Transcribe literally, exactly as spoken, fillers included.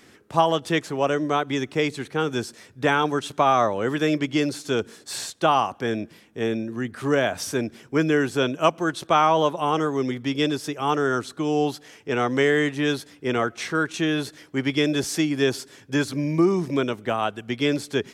politics or whatever might be the case, there's kind of this downward spiral. Everything begins to stop and, and regress. And when there's an upward spiral of honor, when we begin to see honor in our schools, in our marriages, in our churches, we begin to see this, this movement of God that begins to